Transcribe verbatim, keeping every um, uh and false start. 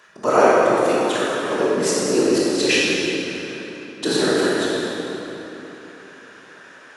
But I do feel, Trevor, that Miss Neely's position deserves